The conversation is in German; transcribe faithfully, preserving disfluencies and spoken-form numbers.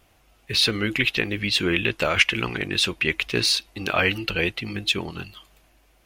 Es ermöglicht eine visuelle Darstellung eines Objektes in allen drei Dimensionen.